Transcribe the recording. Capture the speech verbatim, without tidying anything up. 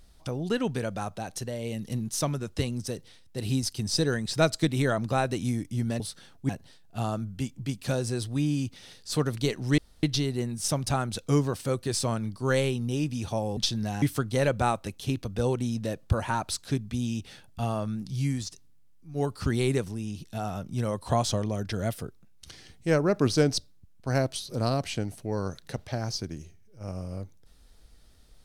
a little bit about that today and, and some of the things that, that he's considering. So that's good to hear. I'm glad that you, you mentioned that, um, be, because as we sort of get rigid and sometimes over focus on gray Navy hull, and that we forget about the capability that perhaps could be um, used more creatively, uh, you know, across our larger effort. Yeah, it represents perhaps an option for capacity. Uh,